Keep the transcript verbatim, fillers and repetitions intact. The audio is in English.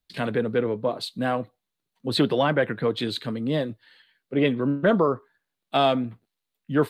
It's kind of been a bit of a bust. Now, we'll see what the linebacker coach is coming in. But again, remember, um, your